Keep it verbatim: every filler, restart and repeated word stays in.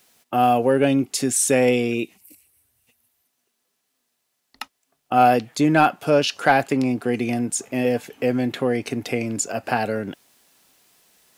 uh, we're going to say uh, do not push crafting ingredients if inventory contains a pattern.